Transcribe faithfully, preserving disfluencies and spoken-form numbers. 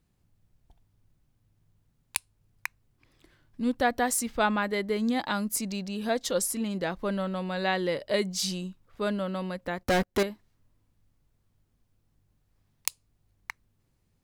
Nutata si ƒe amadede nye aŋutiɖiɖi hetsɔ silinda ƒe nɔnɔme la le edzi ƒe nɔnɔmetata te.